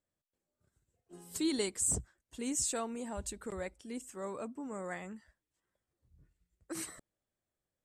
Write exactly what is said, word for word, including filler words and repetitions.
Felix, please show me how to correctly throw a boomerang.